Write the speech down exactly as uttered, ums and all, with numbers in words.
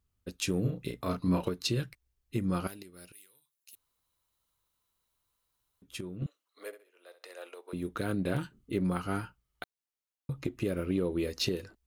Achung e ot mogo cik i magali aryo cung me bedo latelo lobo Uganda i mwaka ki pyera aryo wi acel.